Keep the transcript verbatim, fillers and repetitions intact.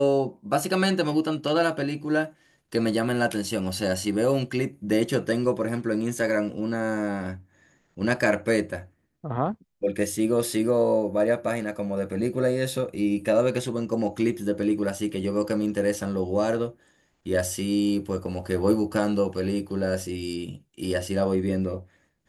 básicamente me gustan todas las películas que me llamen la atención. O sea, si veo un clip, de hecho tengo, por ejemplo, en Instagram una, una carpeta, Ajá. porque sigo, sigo varias páginas como de películas y eso, y cada vez que suben como clips de películas así que yo veo que me interesan, los guardo, y así pues como que voy buscando películas y, y así la voy viendo.